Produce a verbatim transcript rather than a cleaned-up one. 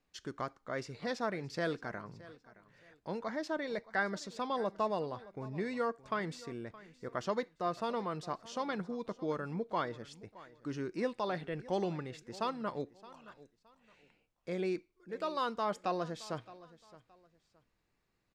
myrsky katkaisi Hesarin selkärangan. Onko Hesarille käymässä samalla tavalla kuin New York Timesille, joka sovittaa sanomansa somen huutokuoron mukaisesti, kysyy Iltalehden kolumnisti Sanna Ukkola. Eli nyt ollaan taas tällaisessa